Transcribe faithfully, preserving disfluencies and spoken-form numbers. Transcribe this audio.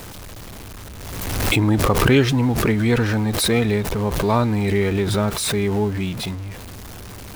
И мы по-прежнему привержены цели этого плана и реализации его видения.